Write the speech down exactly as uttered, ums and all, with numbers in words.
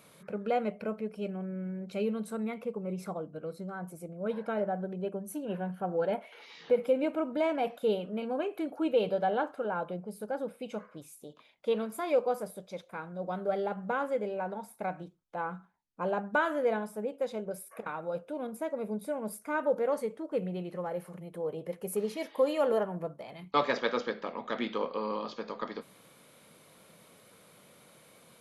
Il problema è proprio che non, cioè io non so neanche come risolverlo, se no, anzi, se mi vuoi aiutare dandomi dei consigli mi fai un favore, perché il mio problema è che nel momento in cui vedo dall'altro lato, in questo caso ufficio acquisti, che non sai io cosa sto cercando, quando è la base della nostra ditta, alla base della nostra ditta c'è lo scavo e tu non sai come funziona uno scavo, però sei tu che mi devi trovare i fornitori, perché se li cerco io allora non va bene. Ok, aspetta, aspetta, ho capito, eh, aspetta, ho capito.